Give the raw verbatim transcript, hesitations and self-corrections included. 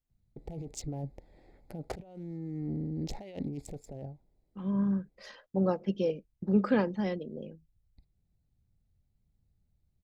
못하겠지만 그런 사연이 있었어요. 아, 뭔가 되게 뭉클한 사연이 있네요.